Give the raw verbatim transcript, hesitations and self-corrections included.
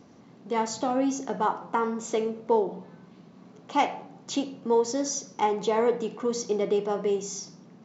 There Are stories about Tan Seng Poh Catchick Moses and Gerald De Cruz in The Database